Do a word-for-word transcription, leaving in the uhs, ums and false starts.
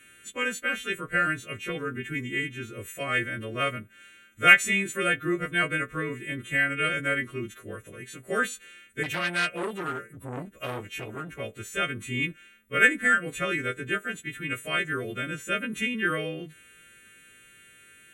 but especially for parents of children between the ages of five and eleven. Vaccines for that group have now been approved in Canada, and that includes Kawartha Lakes. Of course, they join that older group of children, twelve to seventeen, but any parent will tell you that the difference between a five-year-old and a seventeen-year-old